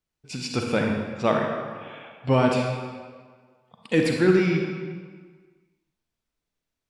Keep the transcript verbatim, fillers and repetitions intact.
It's just a thing. Sorry. But it's really